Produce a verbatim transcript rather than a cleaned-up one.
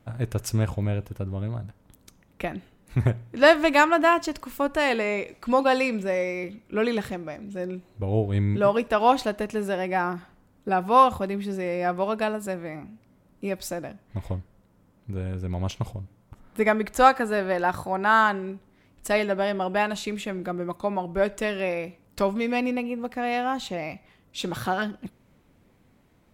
את עצמך אומרת את הדברים האלה. כן. וגם לדעת שתקופות האלה, כמו גלים, זה לא להילחם בהם. זה ברור. אם... להוריד את הראש, לתת לזה רגע לעבור, אנחנו יודעים שזה יעבור הגל הזה ויהיה בסדר. נכון. זה, זה ממש נכון. זה גם מקצוע כזה, ולאחרונה יצא לי לדבר עם הרבה אנשים שהם גם במקום הרבה יותר טוב ממני, נגיד, בקריירה, ש... שמחר